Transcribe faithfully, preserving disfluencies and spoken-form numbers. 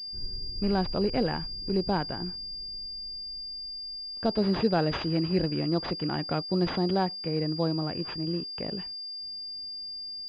Millaista oli elää ylipäätään? Katosin syvälle siihen hirviön joksikin aikaa, kunnes sain lääkkeiden voimalla itseni liikkeelle.